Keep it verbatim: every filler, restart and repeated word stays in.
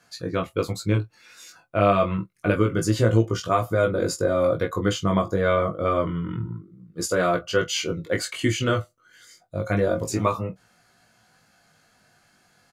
ich weiß gar nicht, wie das funktioniert. Ähm, er wird mit Sicherheit hoch bestraft werden. Da ist der, der Commissioner, macht er ja, ähm, ist da ja Judge und Executioner. Äh, kann ja im Prinzip machen.